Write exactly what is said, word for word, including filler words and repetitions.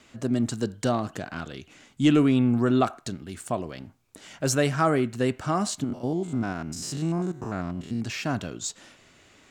them into the darker alley, Yilloween reluctantly following. As they hurried, they passed an old man sitting on the ground in the shadows.